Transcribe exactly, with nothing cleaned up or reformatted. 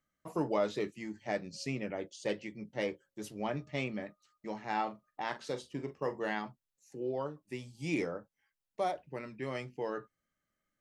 offer was, if you hadn't seen it, I said you can pay this one payment. You'll have access to the program for the year. But what I'm doing for